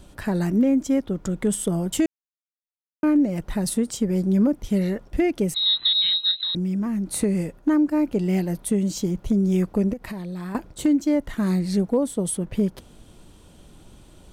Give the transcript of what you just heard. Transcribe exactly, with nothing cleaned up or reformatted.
칼라 렌제 도토교소 추안에 타수 집에 니모티르 푀게 미만추 남가게 레라 준시 티니군데 칼라 춘제 탄 리고 소소 페기